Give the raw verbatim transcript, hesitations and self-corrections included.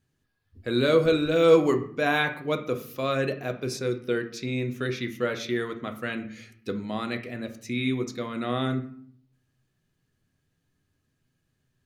Hello, hello. We're back. What the Fud, episode thirteen. Frishy fresh here with my friend Demonic N F T. What's going on?